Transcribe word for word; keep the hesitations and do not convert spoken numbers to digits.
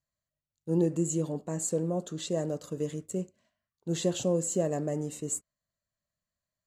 Nous ne désirons pas seulement toucher à notre vérité, nous cherchons aussi à la manifester.